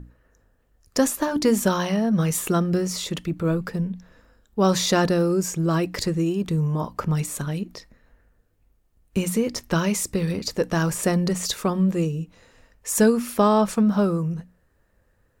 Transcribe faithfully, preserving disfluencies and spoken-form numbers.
Dost thou desire my slumbers should be broken, while shadows like to thee do mock my sight? Is it thy spirit that thou sendest from thee, so far from home?